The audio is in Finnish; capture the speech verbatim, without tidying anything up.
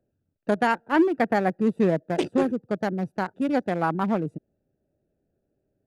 Tota, Annika täällä kysyy, että suositko tämmöistä kirjoitellaan mahdollisimman